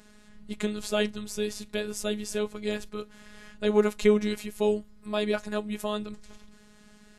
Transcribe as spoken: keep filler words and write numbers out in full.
You couldn't have saved them, so it's better to save yourself, I guess, but they would have killed you if you fall. Maybe I can help you find them.